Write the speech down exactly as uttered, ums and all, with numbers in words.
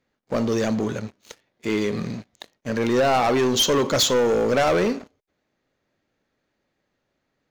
cuando deambulan. Eh, en realidad ha habido un solo caso grave